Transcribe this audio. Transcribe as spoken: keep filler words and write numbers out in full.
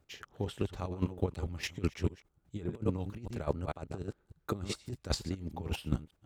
حوصلہٕ تھاوُن کوتاہ مُشکِل چھُ ییٚلہِ بہٕ نوکری درٛاونہٕ پتہٕ کٲنٛسہِ تسلیٖم کوٚرُس نہٕ